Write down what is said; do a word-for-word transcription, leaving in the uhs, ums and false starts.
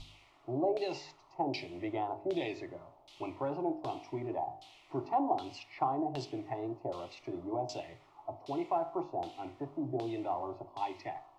The latest tension began a few days ago when President Trump tweeted out, "For ten months, China has been paying tariffs to the U S A of twenty-five percent on fifty billion dollars of high tech.